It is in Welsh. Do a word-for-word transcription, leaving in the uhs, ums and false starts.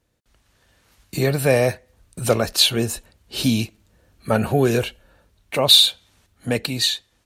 I'r dde, ddyletswydd hi, mae'n hwyr, dros megis